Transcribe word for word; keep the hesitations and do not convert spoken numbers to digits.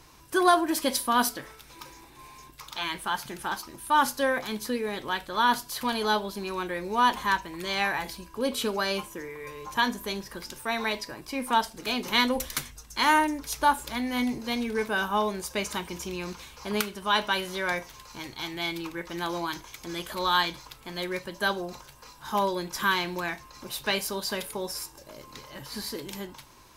the level just gets faster. And faster and faster and faster until you're at like the last twenty levels and you're wondering what happened there as you glitch your way through tons of things because the frame rate's going too fast for the game to handle and stuff, and then, then you rip a hole in the space-time continuum and then you divide by zero and, and then you rip another one and they collide and they rip a double hole in time where, where space also falls, uh,